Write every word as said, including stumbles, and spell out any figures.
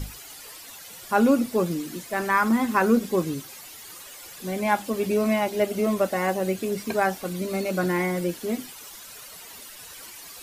हलूद गोभी, इसका नाम है हलूद गोभी। मैंने आपको वीडियो में अगले वीडियो में बताया था। देखिए उसी बार सब्जी मैंने बनाया है। देखिए